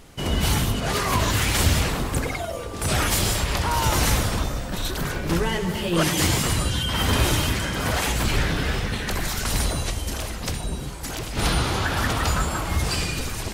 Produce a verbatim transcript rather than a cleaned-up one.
Rampage.